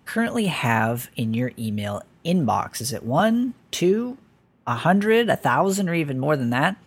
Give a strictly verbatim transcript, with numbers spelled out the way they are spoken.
currently have in your email inbox? Is it one, two, a hundred, a thousand, or even more than that?